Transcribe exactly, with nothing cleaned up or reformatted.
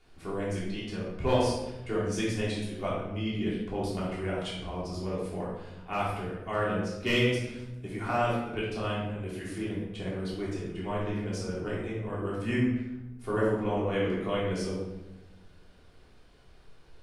forensic detail. Plus, during the Six Nations, we've got immediate post-match reaction pods as well for after Ireland's games. If you have a bit of time and if you're feeling generous with it, would you mind leaving us a rating or a review? Forever blown away with the kindness of